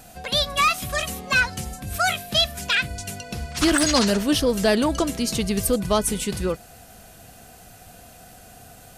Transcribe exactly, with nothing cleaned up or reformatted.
Принес фурснал, фурфифта. Первый номер вышел в далеком тысяча девятьсот двадцать четвёртом.